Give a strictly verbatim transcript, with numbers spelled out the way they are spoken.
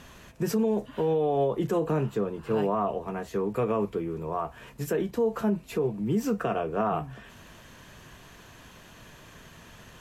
でその伊藤館長に今日はお話を伺うというのは、はい、実は伊藤館長自らが、